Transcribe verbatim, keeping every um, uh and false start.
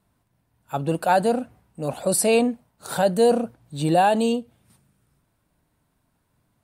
Abdulqadir, Nur Hussain, Khadir, Jilani,